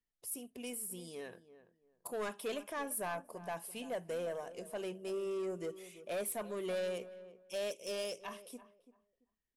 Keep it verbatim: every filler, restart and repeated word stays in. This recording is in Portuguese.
simplesinha, com aquele casaco da filha dela, eu falei, meu Deus, essa mulher é, é arquiteta.